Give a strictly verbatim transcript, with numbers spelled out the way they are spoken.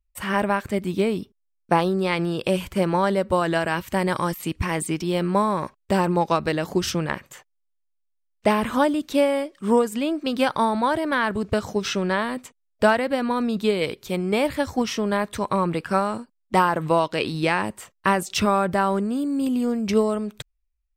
هر وقت دیگه ای. و این یعنی احتمال بالا رفتن آسیب پذیری ما در مقابل خشونت. در حالی که روزلینگ میگه آمار مربوط به خشونت داره به ما میگه که نرخ خشونت تو آمریکا در واقعیت از چهارده و نیم میلیون جرم